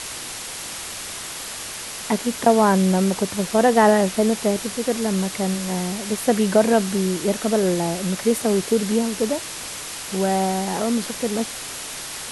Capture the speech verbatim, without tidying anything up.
اكيد طبعا، لما كنت بتفرج على الفيلم بتاع هاري بوتر لما كان آه، لسه بيجرب بي- يركب ال- المكنسة ويطير بيها وكده، واول ما شفت المشهد